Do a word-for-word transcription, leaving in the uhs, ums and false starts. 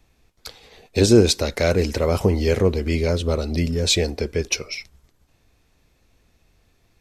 Es de destacar el trabajo en hierro de vigas, barandillas y antepechos.